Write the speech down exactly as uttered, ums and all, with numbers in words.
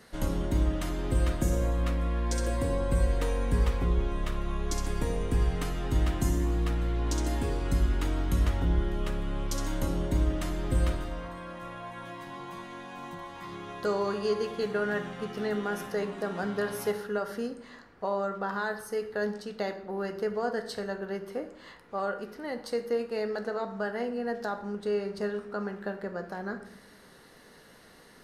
तो ये देखिए डोनट कितने मस्त एकदम अंदर से फ्लफ़ी और बाहर से क्रंची टाइप हुए थे, बहुत अच्छे लग रहे थे और इतने अच्छे थे कि मतलब आप बनाएंगे ना तो आप मुझे ज़रूर कमेंट करके बताना।